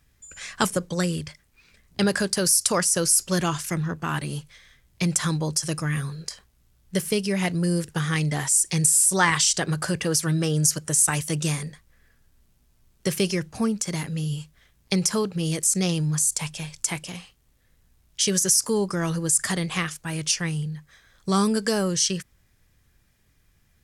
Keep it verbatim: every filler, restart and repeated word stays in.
of the blade. Emakoto's torso split off from her body and tumbled to the ground. The figure had moved behind us and slashed at Makoto's remains with the scythe again. The figure pointed at me and told me its name was Teke Teke. She was a schoolgirl who was cut in half by a train. Long ago, she...